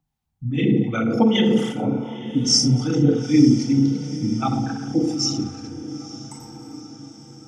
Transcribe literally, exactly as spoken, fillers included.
Mais pour la première fois, ils sont réservés aux équipes de marque professionnelle.